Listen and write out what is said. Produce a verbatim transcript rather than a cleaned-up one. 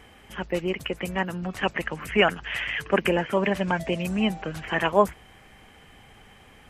a pedir que tengan mucha precaución, porque las obras de mantenimiento en Zaragoza